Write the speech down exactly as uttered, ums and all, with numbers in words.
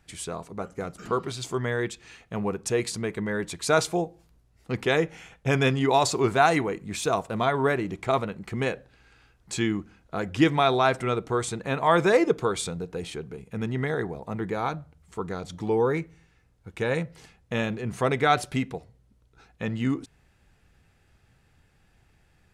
yourself about God's purposes for marriage and what it takes to make a marriage successful. Okay? And then you also evaluate yourself. Am I ready to covenant and commit to uh, give my life to another person? And are they the person that they should be? And then you marry well under God for God's glory. Okay? And in front of God's people. And you